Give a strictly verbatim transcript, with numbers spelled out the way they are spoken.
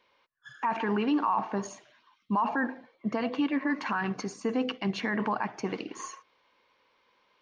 After leaving office, Mofford dedicated her time to civic and charitable activities.